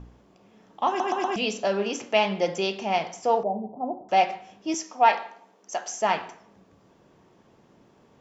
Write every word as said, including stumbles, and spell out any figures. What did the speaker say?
All his energies already spent the daycare, so when he comes back, he's quite subside.